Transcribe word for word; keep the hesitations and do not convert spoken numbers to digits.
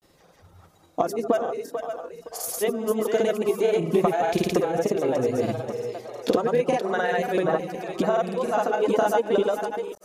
और इस पर सेम रूम करने अपने लिए एम्पलीफायर ठीक तरह से लगा देते हैं। तो हमें क्या करना है कि हां के साथ ये सारा प्लग